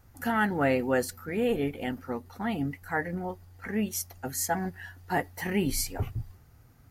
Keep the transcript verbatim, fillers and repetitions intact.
Conway was created and proclaimed Cardinal Priest of San Patricio.